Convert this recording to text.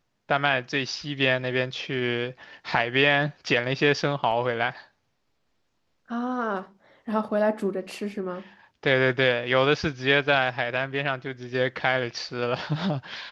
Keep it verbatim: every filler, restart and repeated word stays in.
丹麦最西边那边去海边捡了一些生蚝回来。啊，然后回来煮着吃是吗？对对对，有的是直接在海滩边上就直接开了吃了。